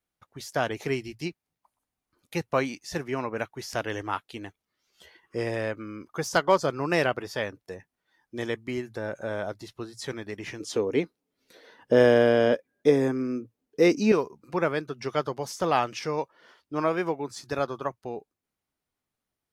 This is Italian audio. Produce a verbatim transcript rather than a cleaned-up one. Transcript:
acquistare crediti che poi servivano per acquistare le macchine. Ehm, questa cosa non era presente nelle build eh, a disposizione dei recensori, eh, ehm, e io, pur avendo giocato post lancio, non avevo considerato troppo